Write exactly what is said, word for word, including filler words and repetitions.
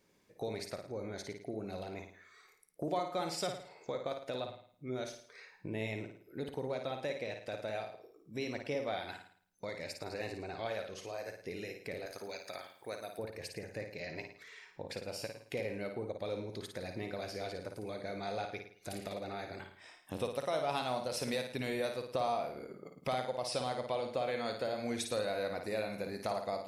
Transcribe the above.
Komista voi myöskin kuunnella, niin kuvan kanssa voi katsella myös. Niin nyt kun ruvetaan tekemään tätä ja viime keväänä oikeastaan se ensimmäinen ajatus laitettiin liikkeelle, että ruvetaan, ruvetaan podcastia tekemään, niin onko se tässä kerinnyt ja kuinka paljon mutustelee, että minkälaisia asioita tullaan käymään läpi tämän talven aikana? No totta kai vähän olen tässä miettinyt ja tota, Pääkopassa on aika paljon tarinoita ja muistoja ja mä tiedän, että niitä alkaa